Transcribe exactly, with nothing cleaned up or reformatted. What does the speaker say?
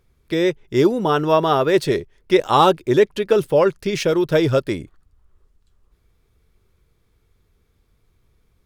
કે એવું માનવામાં આવે છે કે આગ ઇલેક્ટ્રિકલ ફોલ્ટથી શરૂ થઈ હતી.